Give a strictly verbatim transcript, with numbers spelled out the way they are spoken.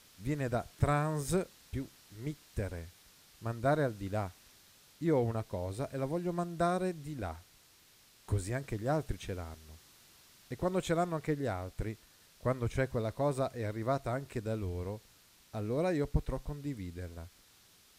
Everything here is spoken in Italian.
viene da trans più mittere, mandare al di là. Io ho una cosa e la voglio mandare di là, così anche gli altri ce l'hanno. E quando ce l'hanno anche gli altri, quando cioè quella cosa è arrivata anche da loro, allora io potrò condividerla.